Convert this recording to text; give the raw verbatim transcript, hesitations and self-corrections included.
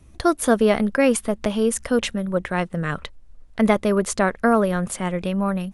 told Sylvia and Grace that the Hayes coachman would drive them out, and that they would start early on Saturday morning.